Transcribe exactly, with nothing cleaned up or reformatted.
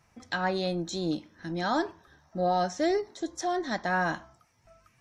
아이엔지 하면 무엇을 추천하다,